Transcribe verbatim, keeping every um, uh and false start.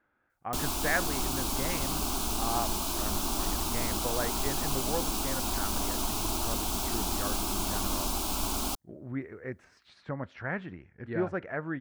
Because uh, sadly, in this game, um, or in the game, but like in, in the world of stand-up comedy, I think it's probably true of the arts in general. We it's so much tragedy. It yeah. feels like every